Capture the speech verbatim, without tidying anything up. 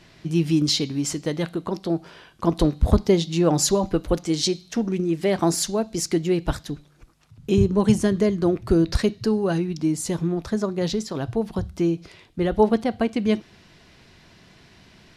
divine chez lui. C'est-à-dire que quand on, quand on protège Dieu en soi, on peut protéger tout l'univers en soi, puisque Dieu est partout. Et Maurice Zindel, donc, très tôt, a eu des sermons très engagés sur la pauvreté. Mais la pauvreté n'a pas été bien